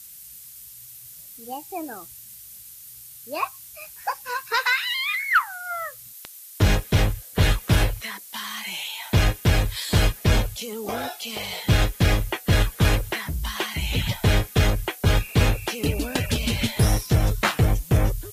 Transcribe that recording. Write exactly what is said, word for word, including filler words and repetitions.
Yes or no? Yes? That body, work it, work it. That body, work it, work it.